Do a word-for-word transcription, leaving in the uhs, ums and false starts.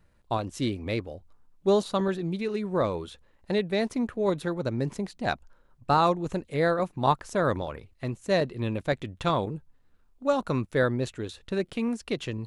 On seeing Mabel, Will Sommers immediately rose, and advancing towards her with a mincing step, bowed with an air of mock ceremony, and said in an affected tone, "Welcome, fair mistress, to the king's kitchen,